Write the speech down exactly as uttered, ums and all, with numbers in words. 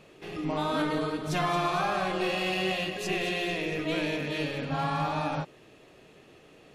मानो